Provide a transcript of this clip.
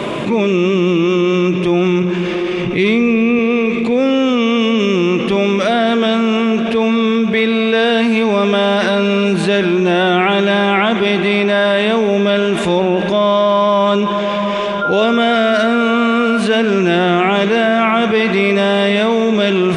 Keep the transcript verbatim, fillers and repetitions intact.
كنتم إن كنتم آمنتم بالله وما أنزلنا على عبدنا يوم الفرقان وما أنزلنا على عبدنا يوم الفرقان